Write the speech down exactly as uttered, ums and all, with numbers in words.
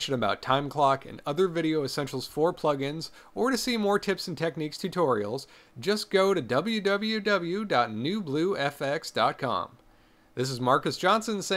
about Time Clock and other video essentials for plugins, or to see more tips and techniques tutorials, just go to w w w dot new blue f x dot com. This is Marcus Johnson saying